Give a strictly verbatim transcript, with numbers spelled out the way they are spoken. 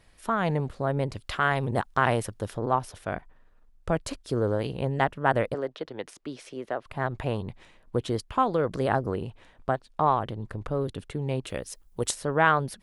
fine employment of time in the eyes of the philosopher, particularly in that rather illegitimate species of campaign, which is tolerably ugly, but odd and composed of two natures, which surrounds